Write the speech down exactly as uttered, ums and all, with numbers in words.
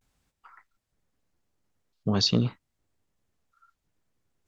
Como así?